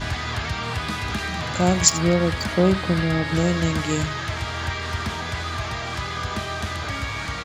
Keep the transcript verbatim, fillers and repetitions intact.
как сделать койку на одной ноге